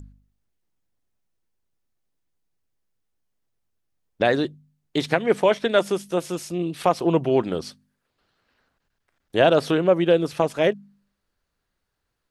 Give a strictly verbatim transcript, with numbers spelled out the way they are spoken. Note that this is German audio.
Na, also, ich kann mir vorstellen, dass es, dass es ein Fass ohne Boden ist. Ja, dass du immer wieder in das Fass rein.